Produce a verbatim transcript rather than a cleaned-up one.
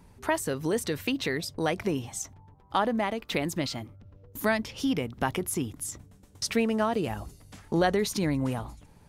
Impressive list of features like these: automatic transmission, front heated bucket seats, streaming audio, leather steering wheel,